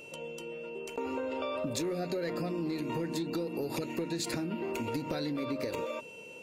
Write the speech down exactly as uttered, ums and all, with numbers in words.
যোৰহাটৰ এখন নিৰ্ভৰযোগ্য ঔষধ প্ৰতিষ্ঠান দীপালী মেডিকেল।